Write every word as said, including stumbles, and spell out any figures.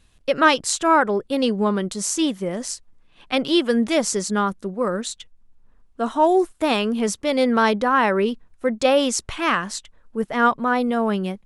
It might startle any woman to see this, and even this is not the worst. The whole thing has been in my diary for days past without my knowing it.